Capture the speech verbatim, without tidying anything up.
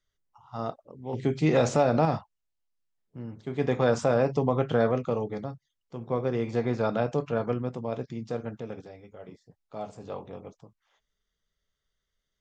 हाँ, वो क्योंकि ऐसा है ना। हम्म क्योंकि देखो ऐसा है, तुम अगर ट्रैवल करोगे ना, तुमको अगर एक जगह जाना है तो ट्रैवल में तुम्हारे तीन चार घंटे लग जाएंगे गाड़ी से, कार से जाओगे अगर तो।